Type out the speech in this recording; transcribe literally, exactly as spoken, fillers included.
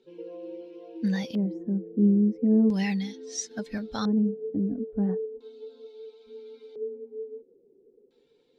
Let yourself use your awareness of your body and your breath.